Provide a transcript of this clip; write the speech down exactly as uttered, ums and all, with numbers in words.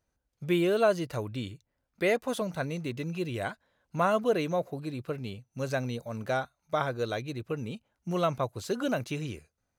बेयो लाजिथाव दि बे फसंथाननि दैदेनगिरिया माबोरै मावख'गिरिफोरनि मोजांनि अनगा बाहागो लागिरिफोरनि मुलाम्फाखौसो गोनांथि होयो!